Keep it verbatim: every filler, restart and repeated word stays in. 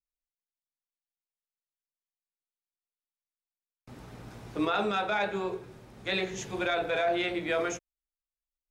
ثم أما بعد قال لي خشكو برا البراهية بيامش